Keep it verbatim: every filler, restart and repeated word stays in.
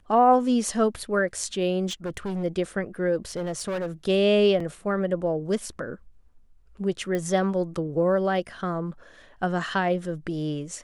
All these hopes were exchanged between the different groups in a sort of gay and formidable whisper, which resembled the warlike hum of a hive of bees.